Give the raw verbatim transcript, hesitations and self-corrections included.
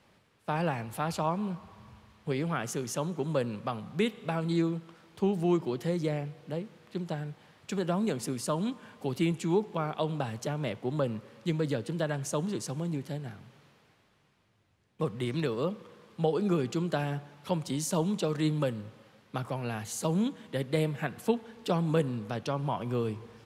phá làng phá xóm, hủy hoại sự sống của mình bằng biết bao nhiêu thú vui của thế gian. Đấy, chúng ta chúng ta đón nhận sự sống của Thiên Chúa qua ông bà cha mẹ của mình. Nhưng bây giờ chúng ta đang sống sự sống đó như thế nào? Một điểm nữa, mỗi người chúng ta không chỉ sống cho riêng mình, mà còn là sống để đem hạnh phúc cho mình và cho mọi người.